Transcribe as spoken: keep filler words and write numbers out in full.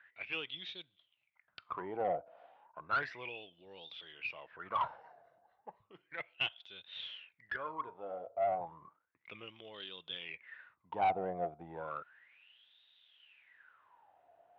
I feel like you should create a, a nice little world for yourself where you don't, you don't have to go to the um the Memorial Day gathering of the uh